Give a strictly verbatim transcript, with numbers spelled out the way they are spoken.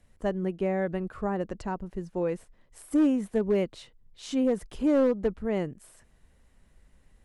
Suddenly Garabin cried at the top of his voice, "Seize the witch! She has killed the prince!"